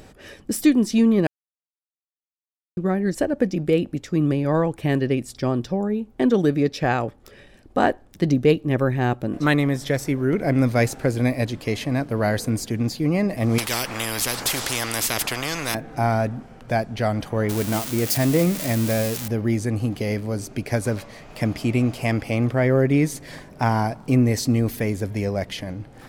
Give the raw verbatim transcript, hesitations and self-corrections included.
The Students' Union Riders set up a debate between mayoral candidates John Tory and Olivia Chow, but the debate never happened. My name is Jesse Root. I'm the Vice President of Education at the Ryerson Students' Union, and we got news at two p.m. this afternoon that uh, that John Tory would not be attending, and the, the reason he gave was because of competing campaign priorities uh, in this new phase of the election.